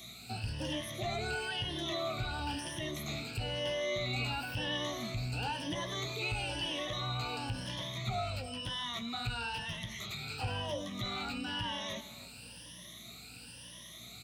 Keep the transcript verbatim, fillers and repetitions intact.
But it's better in your arms since the day I found I'd never get it on. Oh my, my, oh my, my.